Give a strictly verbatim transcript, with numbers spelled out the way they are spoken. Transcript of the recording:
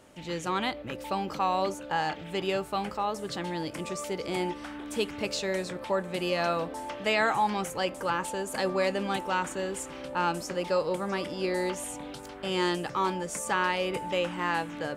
on it, make phone calls, uh, video phone calls, which I'm really interested in, take pictures, record video. They are almost like glasses. I wear them like glasses, um, so they go over my ears, and on the side they have the